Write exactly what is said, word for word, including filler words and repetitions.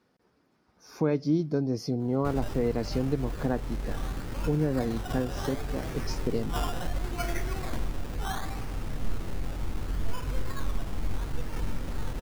Fue allí donde se unió a la Federación Democrática, una radical secta extrema.